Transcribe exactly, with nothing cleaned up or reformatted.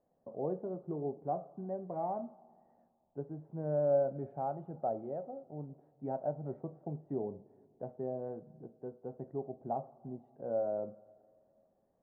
Äußere Chloroplastenmembran, das ist eine mechanische Barriere und die hat einfach eine Schutzfunktion, dass der, dass, dass der Chloroplast nicht, äh,